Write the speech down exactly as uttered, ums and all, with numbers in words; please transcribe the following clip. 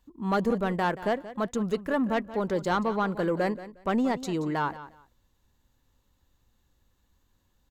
மதுர் பண்டார்கர் மற்றும் விக்ரம் பட் போன்ற ஜாம்பவான்களுடன் பணியாற்றியுள்ளார்.